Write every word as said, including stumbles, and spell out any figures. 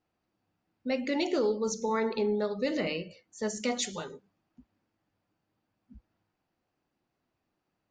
McGonigal was born in Melville, Saskatchewan.